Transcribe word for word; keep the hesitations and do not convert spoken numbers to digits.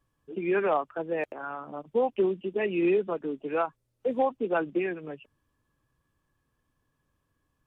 Europe, because I hope to do the Europe, but I hope to get there.